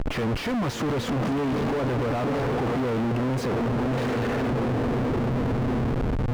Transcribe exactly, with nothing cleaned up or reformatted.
ce măsură sunt ei cu adevărat copii ai lui Dumnezeu.